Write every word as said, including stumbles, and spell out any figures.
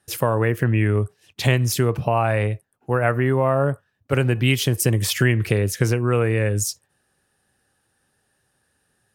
far away from you tends to apply wherever you are. But on the beach, it's an extreme case because it really is.